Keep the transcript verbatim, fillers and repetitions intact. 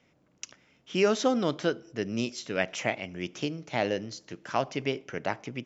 he also noted the needs to attract and retain talents to cultivate productivity